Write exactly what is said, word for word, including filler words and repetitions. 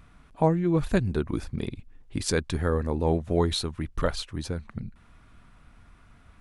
"Are you offended with me?" he said to her in a low voice of repressed resentment.